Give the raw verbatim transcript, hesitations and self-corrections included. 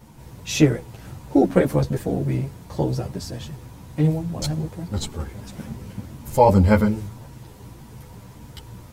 share it. Who will pray for us before we close out this session? Anyone want to have a prayer? Let's pray. Let's pray. Father in heaven,